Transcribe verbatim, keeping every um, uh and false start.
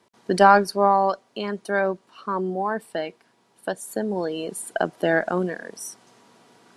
The dogs were all anthropomorphic facsimiles of their owners.